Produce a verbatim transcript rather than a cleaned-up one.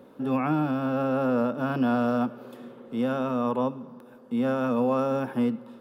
دعاءنا يا رب يا واحد